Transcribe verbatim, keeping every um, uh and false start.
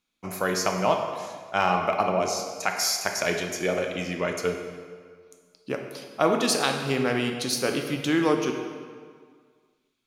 free, some not. Um, but otherwise, tax tax agents are the other easy way to. Yep. I would just add here maybe just that if you do lodge it